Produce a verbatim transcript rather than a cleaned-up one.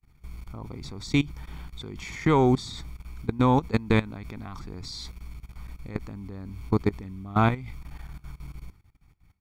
Okay, so see, so it shows the note, and then I can access it and then put it in my